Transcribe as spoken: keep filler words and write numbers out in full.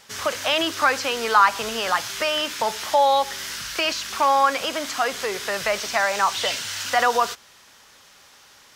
Put any protein you like in here, like beef or pork, fish, prawn, even tofu for a vegetarian option. That'll work